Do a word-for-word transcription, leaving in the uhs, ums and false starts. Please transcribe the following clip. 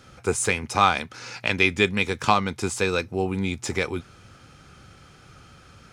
at the same time. And they did make a comment to say, like, well, we need to get with